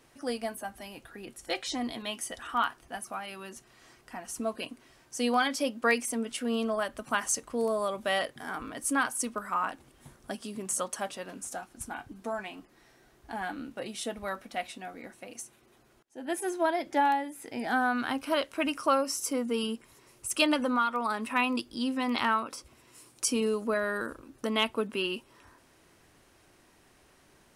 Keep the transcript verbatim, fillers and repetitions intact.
against something, it creates friction, it makes it hot. That's why it was kind of smoking. So you want to take breaks in between to let the plastic cool a little bit. Um, it's not super hot, like you can still touch it and stuff. It's not burning, um, but you should wear protection over your face. So this is what it does. Um, I cut it pretty close to the skin of the model. I'm trying to even out to where the neck would be.